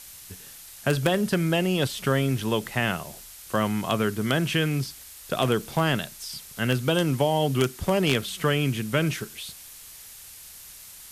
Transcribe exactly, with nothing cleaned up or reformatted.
has been to many a strange locale, from other dimensions to other planets, and has been involved with plenty of strange adventures.